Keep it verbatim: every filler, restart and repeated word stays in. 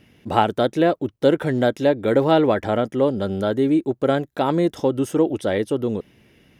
भारतांतल्या उत्तराखंडांतल्या गढवाल वाठारांतलो नंदा देवी उपरांत कामेत हो दुसरो उंचायेचो दोंगर.